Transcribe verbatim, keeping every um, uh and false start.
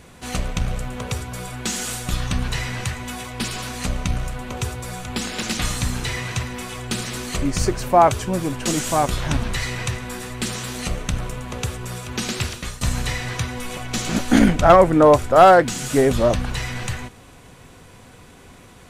He's six five, two hundred twenty-five pounds. I don't even know if I gave up.